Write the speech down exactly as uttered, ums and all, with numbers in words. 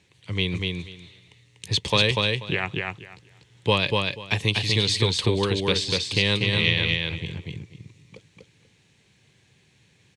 I mean, I mean, his play, his play yeah, yeah, yeah. But, but I think he's going to still tour as best as he can, and, and I mean,